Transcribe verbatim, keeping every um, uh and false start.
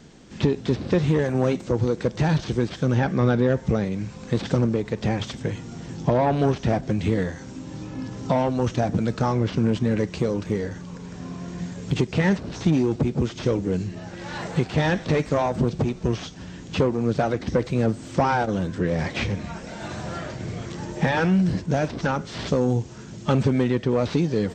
To, to sit here and wait for the catastrophe that's going to happen on that airplane, it's going to be a catastrophe. Almost happened here. Almost happened. The congressman was nearly killed here. But you can't steal people's children. You can't take off with people's children without expecting a violent reaction. And that's not so unfamiliar to us either.